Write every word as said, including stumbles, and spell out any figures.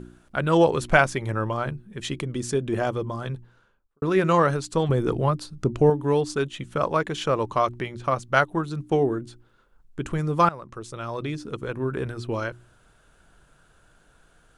I know what was passing in her mind, if she can be said to have a mind, for Leonora has told me that once the poor girl said she felt like a shuttlecock being tossed backwards and forwards between the violent personalities of Edward and his wife.